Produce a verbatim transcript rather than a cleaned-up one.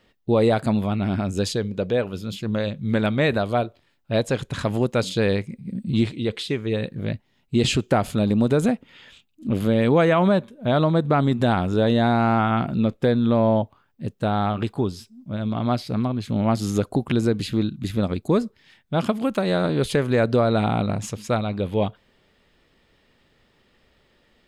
הוא היה כמובן זה שמדבר וזה שמלמד, אבל היה צריך את החברותא שיקשיב ויהיה שותף ללימוד הזה, והוא היה עומד, היה לומד בעמידה, זה היה נותן לו את הריכוז, הוא היה ממש, אמר לי שהוא ממש זקוק לזה בשביל, בשביל הריכוז, והחברותא היה יושב לידו על הספסל הגבוה,